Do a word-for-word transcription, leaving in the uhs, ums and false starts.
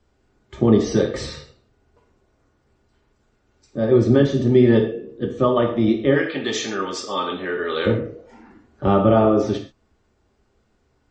twenty-six. Uh, it was mentioned to me that it felt like the air conditioner was on in here earlier, uh, but I was